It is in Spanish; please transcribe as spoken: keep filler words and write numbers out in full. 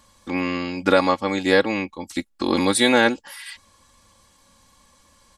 un drama familiar, un conflicto emocional